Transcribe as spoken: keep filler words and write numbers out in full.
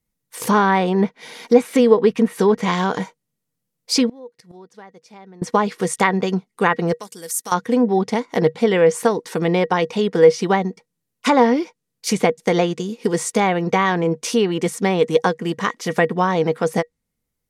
Fine. Let's see what we can sort out. She walked towards where the chairman's wife was standing, grabbing a bottle of sparkling water and a pillar of salt from a nearby table as she went. Hello, she said to the lady, who was staring down in teary dismay at the ugly patch of red wine across her.